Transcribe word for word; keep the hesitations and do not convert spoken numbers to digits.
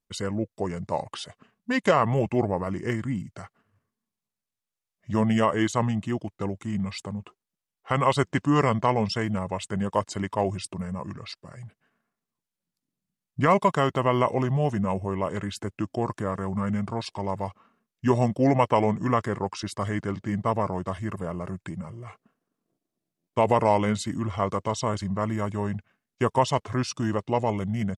lukkojen taakse. Mikään muu turvaväli ei riitä. Jonia ei Samin kiukuttelu kiinnostanut. Hän asetti pyörän talon seinää vasten ja katseli kauhistuneena ylöspäin. Jalkakäytävällä oli muovinauhoilla eristetty korkeareunainen roskalava, johon kulmatalon yläkerroksista heiteltiin tavaroita hirveällä rytinällä. Tavaraa lensi ylhäältä tasaisin väliajoin, ja kasat ryskyivät lavalle niin,